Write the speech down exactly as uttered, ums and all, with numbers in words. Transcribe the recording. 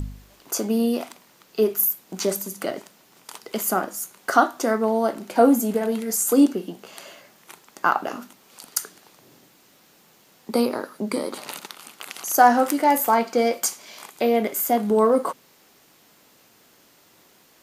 to me, it's just as good. It's not as comfortable and cozy, but I mean, you're sleeping. I don't know. They are good. So I hope you guys liked it and send more recordings.